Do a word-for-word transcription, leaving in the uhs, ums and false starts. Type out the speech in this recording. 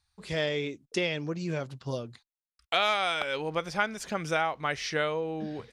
Okay, Dan, what do you have to plug? Uh, well, by the time this comes out, my show